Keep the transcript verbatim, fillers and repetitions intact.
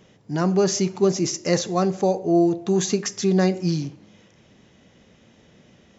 Number sequence is S one four zero two six three nine E